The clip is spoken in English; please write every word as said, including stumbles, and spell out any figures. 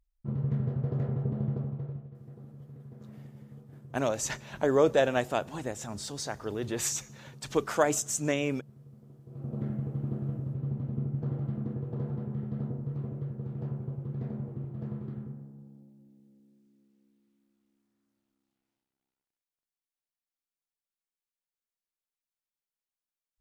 I know, I wrote that and I thought, boy, that sounds so sacrilegious to put Christ's name.